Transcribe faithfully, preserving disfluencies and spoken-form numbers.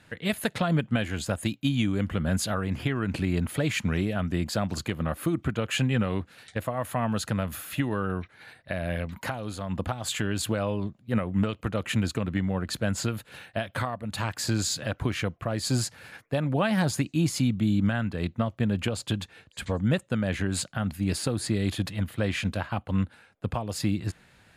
If the climate measures that the E U implements are inherently inflationary, and the examples given are food production, you know, if our farmers can have fewer uh, cows on the pastures, well, you know, milk production is going to be more expensive. Uh, carbon taxes uh, push up prices. Then why has the E C B mandate not been adjusted to permit the measures and the associated inflation to happen? The policy is